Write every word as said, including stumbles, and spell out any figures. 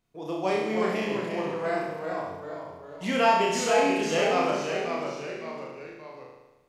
Well, the way we were handled toward the wrath of God. You and I have been saved today by the